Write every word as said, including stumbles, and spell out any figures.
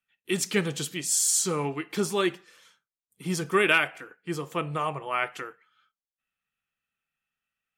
it's gonna just be so weird. Because, like, he's a great actor. He's a phenomenal actor.